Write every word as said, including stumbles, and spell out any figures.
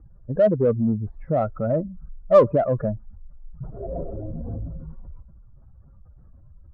I gotta be able to move this truck, right? Oh, yeah, okay.